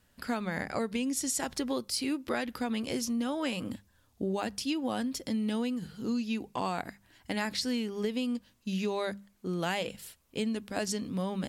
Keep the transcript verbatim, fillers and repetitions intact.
breadcrumber or being susceptible to breadcrumbing is knowing what you want and knowing who you are and actually living your life in the present moment.